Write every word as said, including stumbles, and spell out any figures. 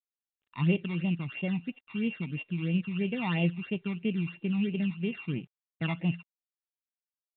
A representação fictícia dos clientes ideais do setor turístico no Rio Grande do Sul. Para